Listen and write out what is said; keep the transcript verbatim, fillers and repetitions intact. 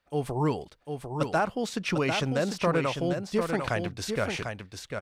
overruled. Overruled. But that whole situation whole then started situation a whole different, a kind, whole of different kind of discussion.